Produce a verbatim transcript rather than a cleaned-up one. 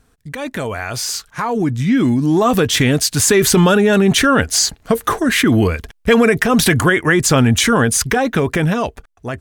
Geico asks, how would you love a chance to save some money on insurance? Of course you would. And when it comes to great rates on insurance, Geico can help. Like